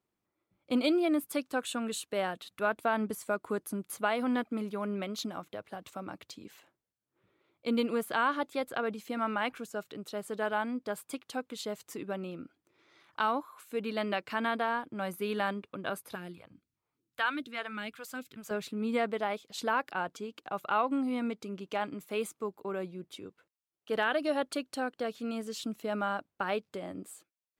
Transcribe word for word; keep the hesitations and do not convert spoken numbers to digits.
In Indien ist TikTok schon gesperrt. Dort waren bis vor kurzem zweihundert Millionen Menschen auf der Plattform aktiv. In den U S A hat jetzt aber die Firma Microsoft Interesse daran, das TikTok-Geschäft zu übernehmen. Auch für die Länder Kanada, Neuseeland und Australien. Damit werde Microsoft im Social-Media-Bereich schlagartig auf Augenhöhe mit den Giganten Facebook oder YouTube. Gerade gehört TikTok der chinesischen Firma ByteDance.